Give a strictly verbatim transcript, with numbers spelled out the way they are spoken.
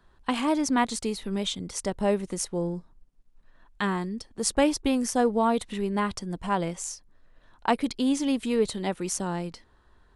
I had His Majesty's permission to step over this wall, and, the space being so wide between that and the palace, I could easily view it on every side.